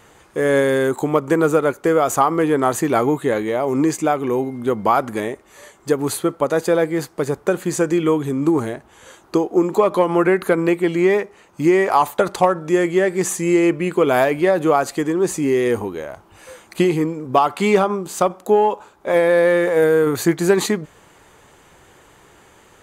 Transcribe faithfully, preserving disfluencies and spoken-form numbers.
को मद्देनज़र रखते हुए असम में जो एन आर सी लागू किया गया, उन्नीस लाख लोग जब बाद गए, जब उस पर पता चला कि पचहत्तर फीसदी लोग हिंदू हैं, तो उनको अकोमोडेट करने के लिए ये आफ्टर थॉट दिया गया कि सी ए बी को लाया गया, जो आज के दिन में सी ए ए हो गया कि बाकी हम सबको सिटीज़नशिप